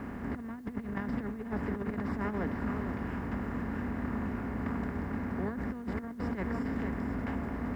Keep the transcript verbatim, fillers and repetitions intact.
Come on, Duty Master, we have to go get a salad. Or those drumsticks.